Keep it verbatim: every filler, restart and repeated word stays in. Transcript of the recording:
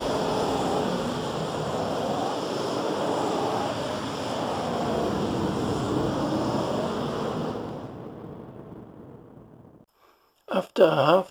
After half